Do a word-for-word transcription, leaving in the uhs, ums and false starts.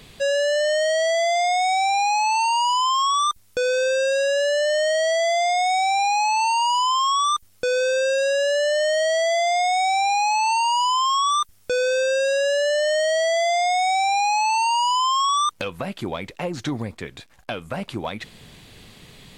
Evacuate as directed. Evacuate.